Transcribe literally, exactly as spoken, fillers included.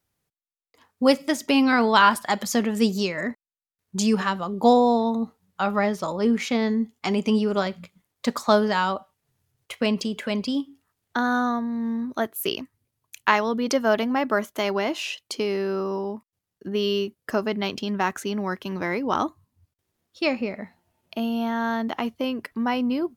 With this being our last episode of the year, do you have a goal, a resolution, anything you would like to close out twenty twenty? Um, let's see. I will be devoting my birthday wish to the covid nineteen vaccine working very well. Hear, hear. And I think my new